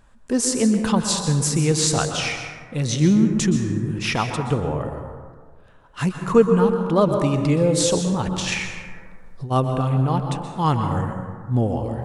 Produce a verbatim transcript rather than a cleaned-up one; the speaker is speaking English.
This inconstancy is such as you too shalt adore. I could not love thee, dear, so much, loved I not honor more.